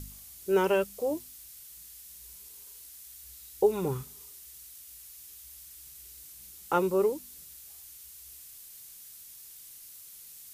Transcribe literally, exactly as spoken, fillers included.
на ръку uma amburu